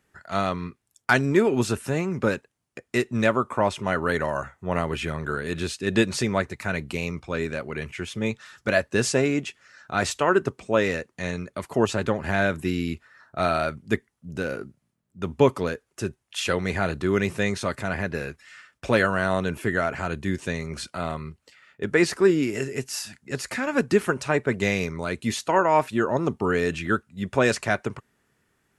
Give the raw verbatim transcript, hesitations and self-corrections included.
Um, I knew it was a thing, but it never crossed my radar when I was younger. It just, it didn't seem like the kind of gameplay that would interest me. But at this age, I started to play it, and of course I don't have the, uh, the, the, the booklet to show me how to do anything. So I kind of had to play around and figure out how to do things. Um, it basically, it's, it's kind of a different type of game. Like, you start off, you're on the bridge, you're, you play as Captain